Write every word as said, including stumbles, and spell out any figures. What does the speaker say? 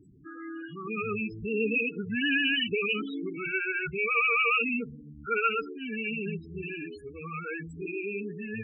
Kannst du nicht wiederschreiben, es ist nicht weit von hier.